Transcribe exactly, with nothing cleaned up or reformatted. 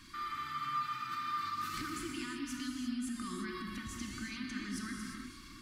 Come see the Addams Family musical. We're at the Festive Grant at Resorts